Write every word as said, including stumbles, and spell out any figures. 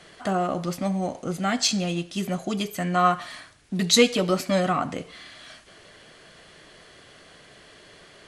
та обласного значення, які знаходяться на бюджеті обласної ради.